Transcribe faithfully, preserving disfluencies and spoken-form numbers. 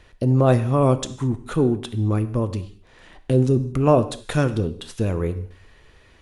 and my heart grew cold in my body, and the blood curdled therein.